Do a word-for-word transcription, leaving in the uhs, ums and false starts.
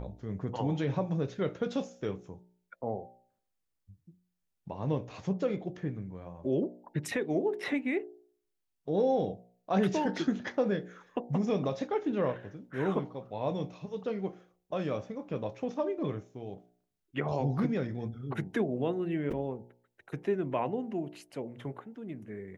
아무튼 그 두 번 어, 중에 한 번에 책을 펼쳤을 때였어. 어. 만 원 다섯 장이 꼽혀 있는 거야. 오? 그 책, 오? 책이? 어, 아니 초등학교, 잠깐에 무슨 나 책갈피인 줄 알았거든? 열어보니까 만 원 다섯 장이고, 아니 야 생각해 나 초삼인가 그랬어. 야, 그, 거금이야 이거는. 그때 오만 원이면, 그때는 만 원도 진짜 엄청 큰 돈인데.